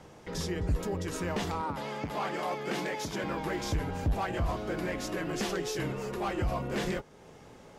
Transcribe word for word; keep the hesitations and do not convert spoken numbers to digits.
Shit, torches held high. Fire up the next generation. Fire up the next demonstration. Fire up the hip.